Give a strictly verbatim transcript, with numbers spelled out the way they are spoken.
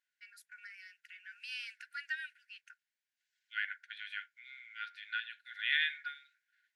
Menos promedio de entrenamiento. Cuéntame un poquito. Bueno, pues yo llevo como más de un año corriendo.